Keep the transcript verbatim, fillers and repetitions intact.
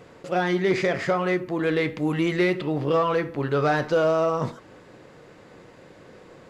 Il est cherchant les poules, les poules, il les trouveront, les poules de vingt ans.